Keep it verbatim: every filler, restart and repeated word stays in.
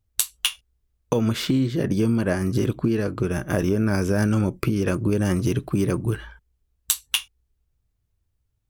Omushaija ari omu rangi erikwiragura ariyo nazaana omupiira gw'erangi erikwiragura.